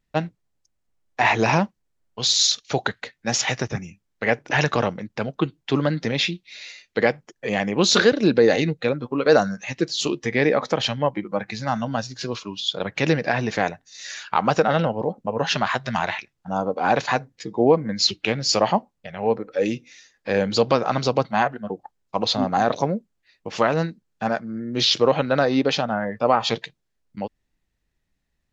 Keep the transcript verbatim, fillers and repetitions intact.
اهلها، بص فكك ناس حته تانية بجد، اهل كرم. انت ممكن طول ما انت ماشي بجد يعني، بص غير البياعين والكلام ده كله، بعيد عن حته السوق التجاري اكتر عشان هم بيبقوا مركزين على ان هم عايزين يكسبوا فلوس. انا بتكلم الاهل فعلا. عامه انا لما بروح ما بروحش مع حد مع رحله، انا ببقى عارف حد جوه من السكان الصراحه، يعني هو بيبقى ايه، آه، مظبط، انا مظبط معاه قبل ما اروح، خلاص انا معايا رقمه. وفعلا انا مش بروح ان انا ايه باشا انا تبع شركه.